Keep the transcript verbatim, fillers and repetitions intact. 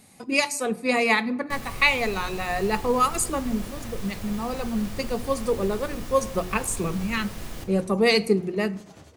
بيحصل فيها يعني بنتحايل على، لا هو اصلا الفستق نحن ما ولا منتجه فستق ولا غير الفستق اصلا يعني. هي طبيعه البلاد